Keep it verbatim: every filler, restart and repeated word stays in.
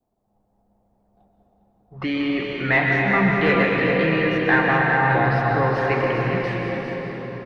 The maximum depth is about Moscow city limits.